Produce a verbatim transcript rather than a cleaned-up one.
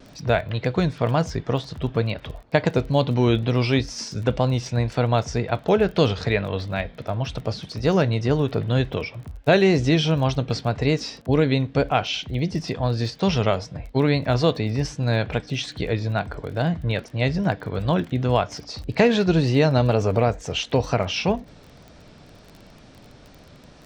Да, никакой информации просто тупо нету. Как этот мод будет дружить с дополнительной информацией о поле, тоже хрен его знает, потому что, по сути дела, они делают одно и то же. Далее здесь же можно посмотреть уровень pH, и видите, он здесь тоже разный. Уровень азота единственное практически одинаковый, да? Нет, не одинаковый, ноль и двадцать. И как же, друзья, нам разобраться, что хорошо,